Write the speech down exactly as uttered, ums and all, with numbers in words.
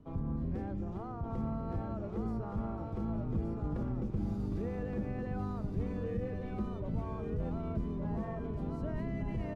As the heart of the sun, really, really wanna, really, really wanna, wanna love you.